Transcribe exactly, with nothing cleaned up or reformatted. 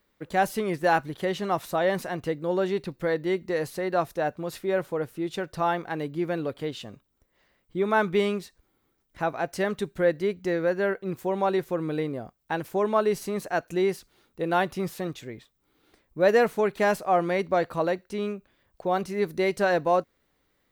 Forecasting is the application of science and technology to predict the state of the atmosphere for a future time and a given location. Human beings have attempted to predict the weather informally for millennia, and formally since at least the nineteenth century. Weather forecasts are made by collecting quantitative data about